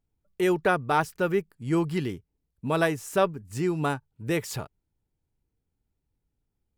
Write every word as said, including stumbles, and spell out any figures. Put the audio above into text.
एउटा वास्तविक योगीले मलाई सब जीवमा देख्छ।